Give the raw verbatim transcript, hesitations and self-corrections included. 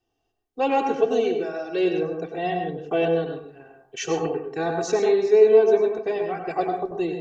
لا الوقت الفاضي يبقى قليل زي ما انت فاهم، من فاينل، شغل بتاع، بس يعني زي ما زي ما انت فاهم الواحد بيحاول يفضي